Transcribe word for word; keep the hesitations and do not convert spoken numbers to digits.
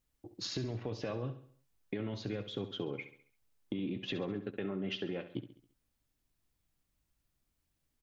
Se não fosse ela, eu não seria a pessoa que sou hoje. E, e possivelmente até não nem estaria aqui.